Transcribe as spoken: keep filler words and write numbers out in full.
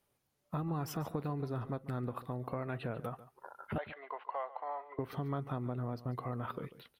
اما اصلا خودمو به زحمت ننداختم و کار نکردم. هر کی میگفت کار کن، میگفتم من تنبلم، از من کار نخواهید.